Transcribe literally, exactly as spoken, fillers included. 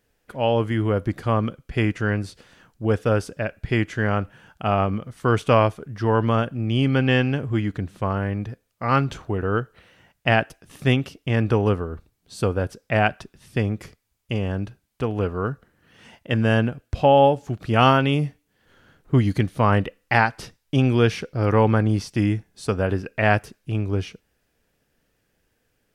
all of you who have become patrons with us at Patreon. Um, first off, Jorma Niemanen, who you can find on Twitter at Think and Deliver. So that's at Think and Deliver. And then Paul Fupiani, who you can find at English Romanisti. So that is at English